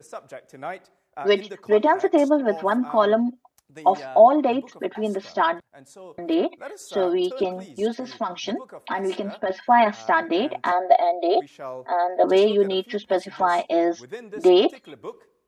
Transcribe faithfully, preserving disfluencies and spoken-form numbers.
which returns a table with one column of all dates between the start and date. So we can use this function and we can specify a start date and the end date. And the way you need to specify is date